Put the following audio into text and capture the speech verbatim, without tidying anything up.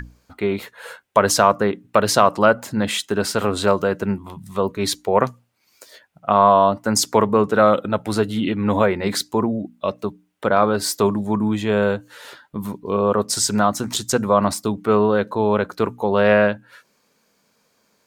nějakých padesát let, než teda se rozjel tady ten velký spor. A ten spor byl teda na pozadí i mnoha jiných sporů, a to právě z toho důvodu, že v roce sedmnáct set třicet dva nastoupil jako rektor koleje